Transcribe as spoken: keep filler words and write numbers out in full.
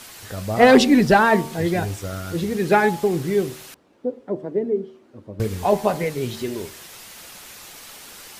Cabal. É os grisalhos, tá ligado? Grisalhos. Os grisalhos que estão vivos. Alfavelês. Alfavelês. Alfavelês de novo.